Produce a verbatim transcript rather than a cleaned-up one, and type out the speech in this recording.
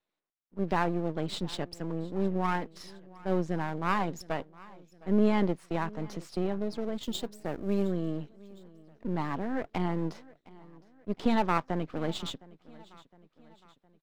we value relationships and we, we want those in our lives, but in the end, it's the authenticity of those relationships that really matter, and you can't have authentic relationships